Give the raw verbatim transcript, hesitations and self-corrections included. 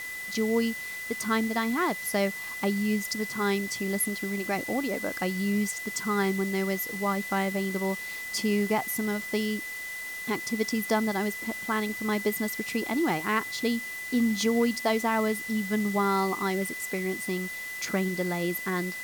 enjoy the time that I had. So I used the time to listen to a really great audiobook. I used the time when there was Wi-Fi available to get some of the activities done that I was p- planning for my business retreat anyway. I actually enjoyed those hours even while I was experiencing train delays and